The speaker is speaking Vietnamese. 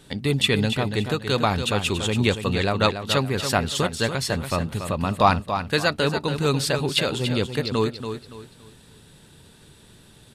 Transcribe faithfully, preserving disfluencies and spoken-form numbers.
tuyên truyền nâng cao kiến thức cơ bản cho chủ doanh nghiệp và người lao động trong việc sản xuất ra các sản phẩm thực phẩm an toàn. Thời gian tới, Bộ Công Thương sẽ hỗ trợ doanh nghiệp kết nối